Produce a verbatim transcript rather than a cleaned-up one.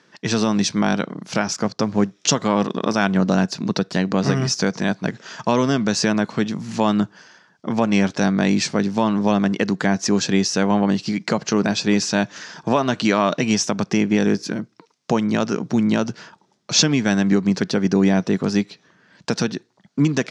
és azon is már frászt kaptam, hogy csak az árnyoldalát mutatják be az mm. egész történetnek. Arról nem beszélnek, hogy van, van értelme is, vagy van valamennyi edukációs része, van valamennyi kikapcsolódás része, van, aki a, egész nap a tévé előtt ponnyad, punnyad, semmivel nem jobb, mint hogyha videójátékozik. Tehát, hogy